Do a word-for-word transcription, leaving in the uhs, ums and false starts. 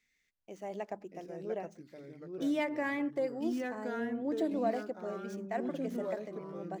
Esa es la capital Esa de Honduras. Capital de Honduras. Y acá en Tegus hay muchos lugares que puedes visitar porque cerca tenemos